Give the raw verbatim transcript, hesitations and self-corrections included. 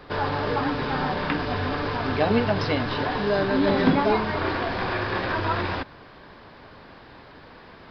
Gamit ang sensya.